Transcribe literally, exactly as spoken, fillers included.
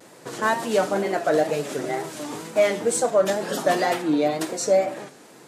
Happy ako na napalagay ko na. And gusto ko nakikita lagi yan kasi